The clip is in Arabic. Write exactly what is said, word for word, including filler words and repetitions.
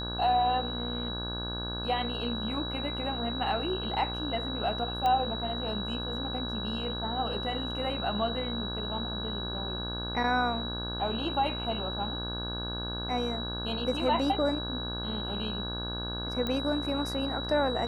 أم يعني الفيو كده كده مهم قوي، الاكل لازم يبقى تحفه، والمكان لازم يبقى نظيف، لازم مكان كبير فاهمه، والاوتيل كده يبقى مودرن وكده، فاهمه بحب الجو ده، اه. او ليه فايب حلوه فاهمه. ايوه. يعني في بتحبيه واحد. يكون امم قوليلي. بتحبيه يكون في مصريين اكتر ولا